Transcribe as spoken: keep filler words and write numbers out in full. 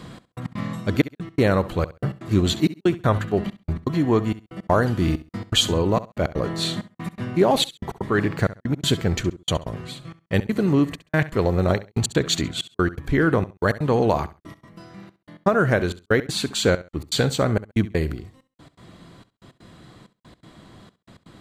A gifted piano player, he was equally comfortable playing boogie-woogie, R and B, or slow love ballads. He also incorporated country music into his songs, and even moved to Nashville in the nineteen sixties, where he appeared on the Grand Ole Opry. Hunter had his greatest success with Since I Met You, Baby.